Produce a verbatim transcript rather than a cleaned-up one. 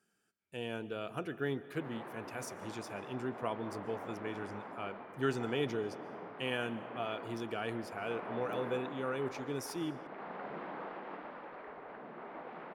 And uh, Hunter Greene could be fantastic. He's just had injury problems in both of his majors and uh, years in the majors, and uh, he's a guy who's had a more elevated E R A, which you're going to see